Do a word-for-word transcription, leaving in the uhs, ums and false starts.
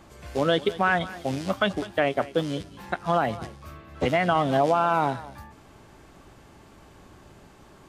ผมเลยคิดว่าผมไม่ค่อยถูกใจกับเรื่องนี้เท่าไหร่แต่แน่นอนแล้วว่า